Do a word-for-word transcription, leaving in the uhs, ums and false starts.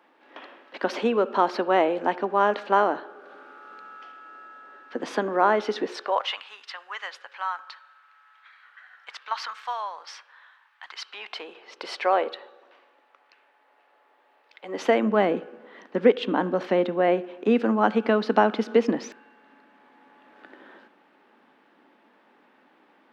because he will pass away like a wild flower. For the sun rises with scorching heat and withers the plant. Its blossom falls, and its beauty is destroyed. In the same way, the rich man will fade away even while he goes about his business.